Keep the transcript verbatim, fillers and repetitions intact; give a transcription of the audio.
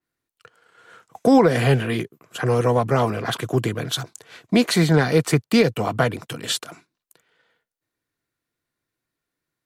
Kuule, Henry, sanoi rouva Brown ja laski kutimensa. Miksi sinä etsit tietoa Paddingtonista?